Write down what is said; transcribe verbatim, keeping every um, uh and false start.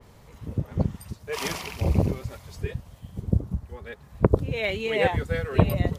That is football too, isn't it? Just there. You want that? Yeah, yeah. Are you happy with that? Or yeah.